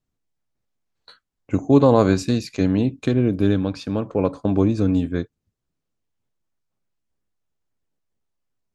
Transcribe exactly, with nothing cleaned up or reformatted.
Du coup, dans l'A V C ischémique, quel est le délai maximal pour la thrombolyse en I V?